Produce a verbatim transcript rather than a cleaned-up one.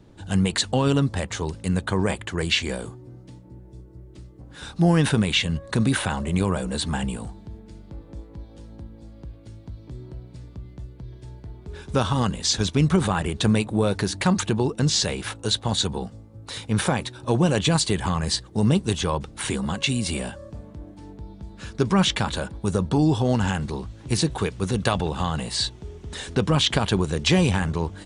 and mix oil and petrol in the correct ratio. More information can be found in your owner's manual. The harness has been provided to make work as comfortable and safe as possible. In fact, a well-adjusted harness will make the job feel much easier. The brush cutter with a bullhorn handle is equipped with a double harness. The brush cutter with a J handle